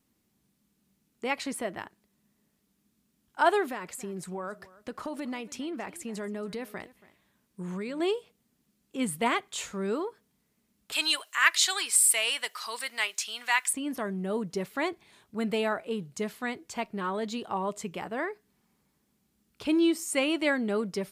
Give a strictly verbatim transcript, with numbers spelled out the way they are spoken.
They actually said that. Other vaccines work. The COVID nineteen vaccines are no different. Really? Is that true? Can you actually say the COVID nineteen vaccines are no different when they are a different technology altogether? Can you say they're no different